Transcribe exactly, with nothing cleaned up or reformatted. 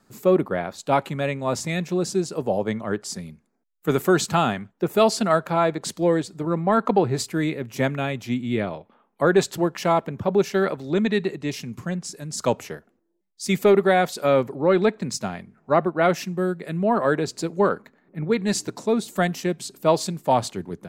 photographs documenting Los Angeles' evolving art scene. For the first time, the Felsen Archive explores the remarkable history of Gemini G E L, artist's workshop and publisher of limited edition prints and sculpture. See photographs of Roy Lichtenstein, Robert Rauschenberg, and more artists at work, and witness the close friendships Felsen fostered with them.